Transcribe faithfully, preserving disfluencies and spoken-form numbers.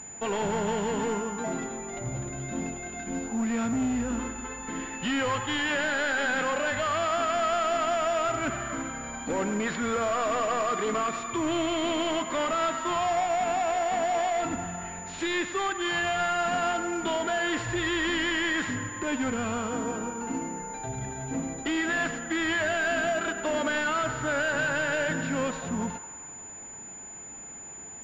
Julia mía, yo quiero regar con mis lágrimas tu corazón. Si soñando me hiciste llorar y despierto me has hecho sufrir.